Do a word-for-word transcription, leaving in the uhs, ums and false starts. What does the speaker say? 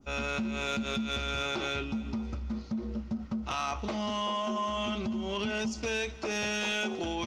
Apprends à nous respecter.